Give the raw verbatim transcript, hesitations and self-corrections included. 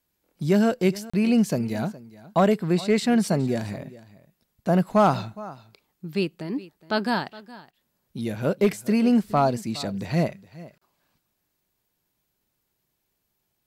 यह एक स्त्रीलिंग संज्ञा और एक विशेषण संज्ञा है। तनख्वाह, वेतन, पगार, यह एक स्त्रीलिंग फारसी शब्द है।